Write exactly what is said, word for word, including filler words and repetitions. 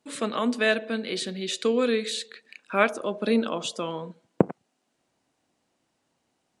Fan Antwerpen is in histoarysk hart op rinôfstân.